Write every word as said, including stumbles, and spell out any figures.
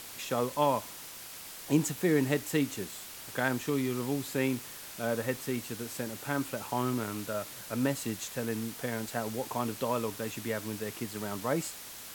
show are interfering head teachers. Okay, I'm sure you'll have all seen uh, the head teacher that sent a pamphlet home and uh, a message telling parents how what kind of dialogue they should be having with their kids around race.